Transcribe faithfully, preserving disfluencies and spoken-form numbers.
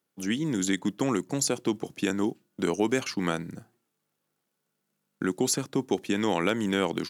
Aujourd'hui, nous écoutons le concerto pour piano de Robert Schumann. Le concerto pour piano en la mineur de